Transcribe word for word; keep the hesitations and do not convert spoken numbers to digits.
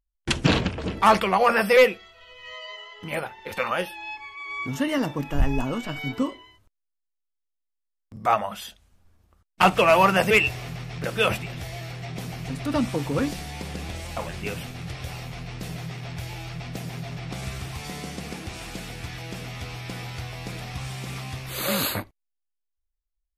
¡Alto, la Guardia Civil! Mierda, esto no es. ¿No sería la puerta de al lado, sargento? Vamos. ¡Alto, la Guardia Civil! ¿Pero qué hostias? Esto tampoco es. ¡Ah, buen Dios!